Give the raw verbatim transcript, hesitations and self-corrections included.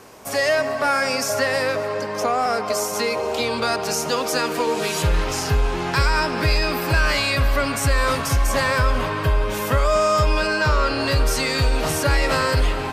Step by step, the clock is ticking, but there's no time for regrets. I've been flying from town to town,